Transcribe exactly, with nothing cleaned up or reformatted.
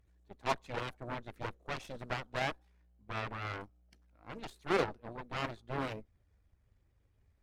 to talk to you afterwards if you have questions about that. But uh, I'm just thrilled at what God is doing